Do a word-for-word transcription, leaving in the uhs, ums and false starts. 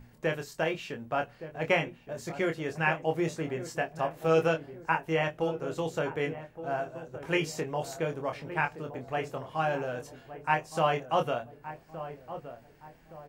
devastation. But again, uh, security has now obviously been stepped up further at the airport. There's also been uh, the police in Moscow, the Russian capital, have been placed on high alert outside other